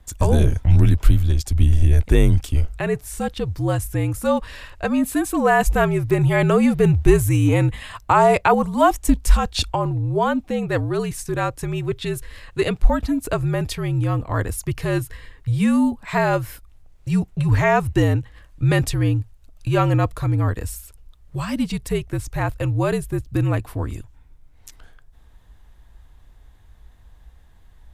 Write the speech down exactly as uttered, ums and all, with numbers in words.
Oh. I'm really privileged to be here. Thank you. And it's such a blessing. So, I mean, since the last time you've been here, I know you've been busy, and I, I would love to touch on one thing that really stood out to me, which is the importance of mentoring young artists, because you have you you have been mentoring young and upcoming artists. Why did you take this path, and what has this been like for you?